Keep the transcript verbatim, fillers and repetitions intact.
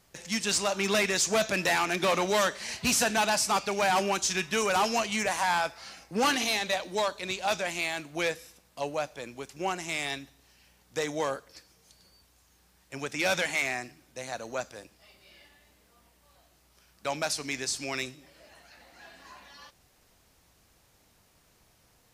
you just let me lay this weapon down and go to work. He said, no, that's not the way I want you to do it. I want you to have one hand at work and the other hand with a weapon. With one hand, they worked. And with the other hand, they had a weapon. Don't mess with me this morning.